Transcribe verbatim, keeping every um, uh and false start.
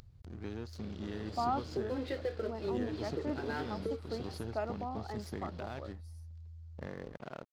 Veja assim, e aí se você, e aí você, se você responder com sinceridade, é,